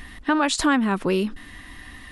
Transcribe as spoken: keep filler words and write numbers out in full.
How much time have we?